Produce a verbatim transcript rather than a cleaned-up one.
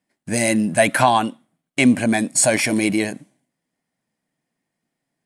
then they can't implement social media